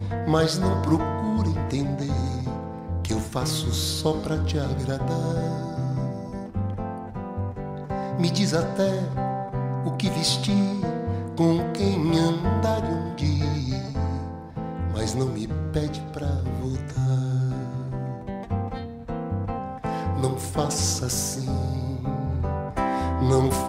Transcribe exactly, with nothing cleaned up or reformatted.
Mas não procure entender que eu faço só pra te agradar. Me diz até o que vestir, com quem andar um dia, mas não me pede pra voltar. Não faça assim, não